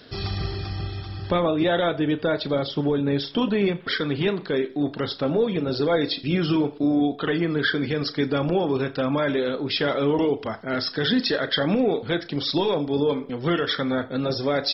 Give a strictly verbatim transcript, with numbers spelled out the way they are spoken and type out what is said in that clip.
Павел, я радий вітати вас у вольній студії. Шенгенкой у простомов'ї називають візу у країни шенгенської дамови, гэта амаль уся Європа. Скажіть, а чому гэткім словом було вирішено назвати